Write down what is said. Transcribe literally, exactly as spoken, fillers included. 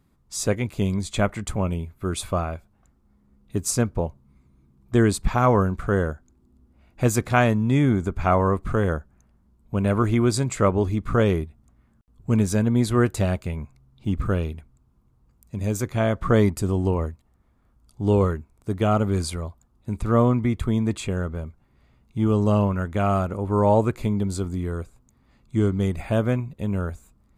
Second Kings chapter twenty, verse five. It's simple. There is power in prayer. Hezekiah knew the power of prayer. Whenever he was in trouble, he prayed. When his enemies were attacking, he prayed. And Hezekiah prayed to the Lord, Lord, the God of Israel, enthroned between the cherubim, you alone are God over all the kingdoms of the earth. You have made heaven and earth.